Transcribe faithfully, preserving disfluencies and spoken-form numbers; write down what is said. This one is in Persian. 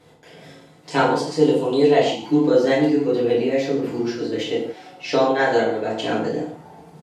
تماس تلفنی رشیدپور با زنی که کتله‌ای‌اش را به فروش گذاشته. شام ندارم به بچه‌ام بدم.